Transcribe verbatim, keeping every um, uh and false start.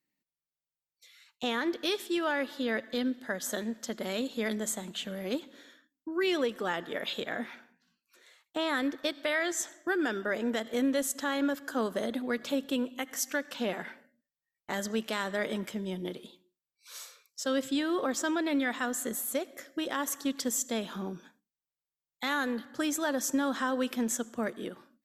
And if you are here in person today, here in the sanctuary, really glad you're here. And it bears remembering that in this time of COVID, we're taking extra care as we gather in community. So if you or someone in your house is sick, we ask you to stay home. And please let us know how we can support you.